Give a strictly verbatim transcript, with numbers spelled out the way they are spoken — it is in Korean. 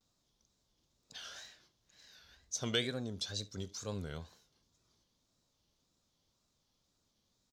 삼백일 호님 자식분이 부럽네요.